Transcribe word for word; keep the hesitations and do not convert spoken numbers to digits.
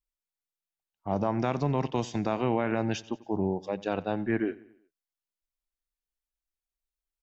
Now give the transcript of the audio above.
Адамдардын ортосундагы байланышты курууга жардам берүү.